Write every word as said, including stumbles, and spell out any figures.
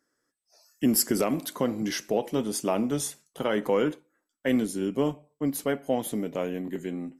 Insgesamt konnten die Sportler des Landes drei Gold-, eine Silber- und zwei Bronzemedaillen gewinnen.